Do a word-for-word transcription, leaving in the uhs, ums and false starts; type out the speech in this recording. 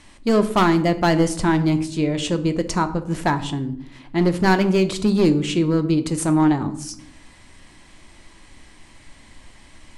You'll find that by this time next year she'll be at the top of the fashion, and if not engaged to you, she will be to someone else.